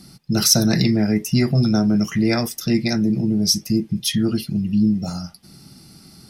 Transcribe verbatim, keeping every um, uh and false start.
Nach seiner Emeritierung nahm er noch Lehraufträge an den Universitäten Zürich und Wien wahr.